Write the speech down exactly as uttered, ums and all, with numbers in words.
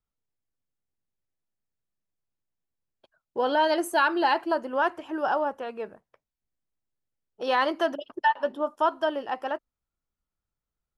والله انا لسه عامله اكله دلوقتي حلوه قوي هتعجبك. يعني انت دلوقتي بقى بتفضل الاكلات؟